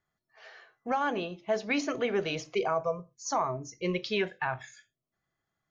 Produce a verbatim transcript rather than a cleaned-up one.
Ronnie has recently released the album "Songs in the Key of F".